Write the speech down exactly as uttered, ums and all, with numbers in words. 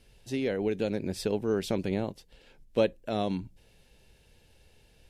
I would have done it in a silver or something else. But um,